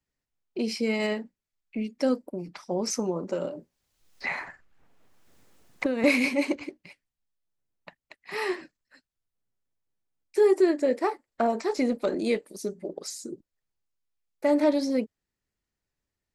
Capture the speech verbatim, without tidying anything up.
一些鱼的骨头什么的。对，对对对，他呃，他其实本业不是博士，但他就是